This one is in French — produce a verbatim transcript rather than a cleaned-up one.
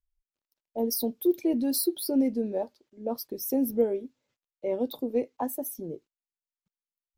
Elles sont toutes les deux soupçonnées de meurtre lorsque Sainsbury est retrouvé assassiné.